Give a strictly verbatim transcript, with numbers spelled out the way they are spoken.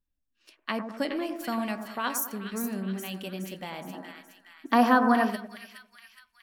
I put my phone across the room when I get into bed. I have one of the